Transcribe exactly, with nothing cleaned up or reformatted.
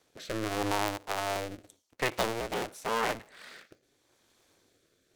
some normal uh, people live outside.